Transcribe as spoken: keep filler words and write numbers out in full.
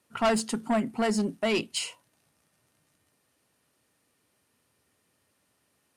Close to Point Pleasant beach.